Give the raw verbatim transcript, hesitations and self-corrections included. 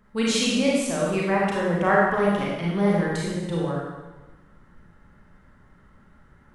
When she did so, he wrapped her in a dark blanket and led her to the door.